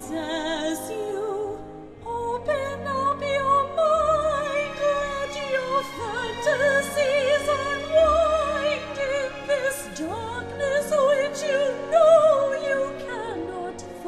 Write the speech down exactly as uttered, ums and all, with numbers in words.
As you open up your mind, let your fantasies unwind in this darkness which you know you cannot